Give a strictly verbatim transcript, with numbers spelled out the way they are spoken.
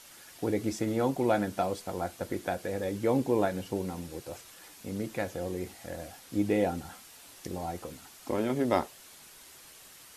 kuitenkin siinä jonkunlainen taustalla, että pitää tehdä jonkunlainen suunnanmuutos, niin mikä se oli ideana silloin aikoinaan? Toi on hyvä,